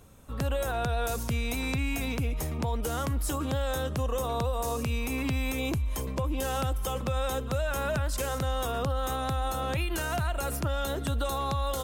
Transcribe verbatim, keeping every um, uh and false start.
گرفتی ماندم توی دوراهی، باید قلبت بشکنم این رسم جدا